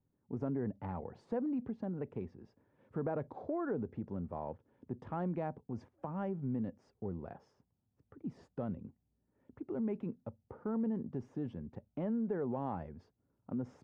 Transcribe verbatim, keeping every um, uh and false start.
was under an hour, seventy percent of the cases. For about a quarter of the people involved, the time gap was five minutes or less. It's pretty stunning. People are making a permanent decision to end their lives on the